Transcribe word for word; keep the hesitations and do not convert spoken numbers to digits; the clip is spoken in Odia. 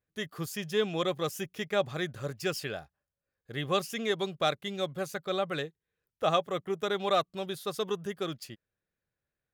ସତେ ଖୁସି ଯେ ମୋର ପ୍ରଶିକ୍ଷିକା ଭାରି ଧୈର୍ଯ୍ୟଶୀଳା। ରିଭର୍ସିଂ ଏବଂ ପାର୍କିଂ ଅଭ୍ୟାସ କଲାବେଳେ ତାହା ପ୍ରକୃତରେ ମୋର ଆତ୍ମବିଶ୍ୱାସ ବୃଦ୍ଧି କରୁଛି।